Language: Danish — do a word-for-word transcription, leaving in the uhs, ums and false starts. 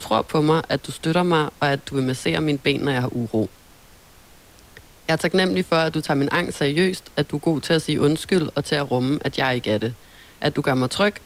tror på mig, at du støtter mig, og at du vil massere mine ben, når jeg har uro. Jeg er taknemmelig for, at du tager min angst seriøst, at du er god til at sige undskyld og til at rumme, at jeg ikke er det. At du gør mig tryg,